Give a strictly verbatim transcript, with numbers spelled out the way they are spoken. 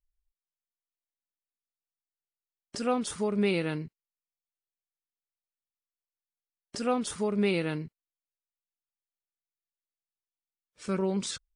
transformeren, transformeren, voor ons,